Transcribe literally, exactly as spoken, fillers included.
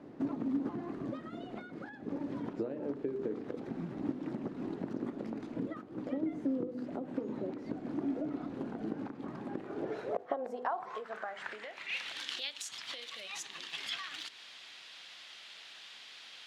Sei ein Filmtext. Grenzenlos auf Filmtext. Haben Sie auch Ihre Beispiele? Jetzt Filmtext.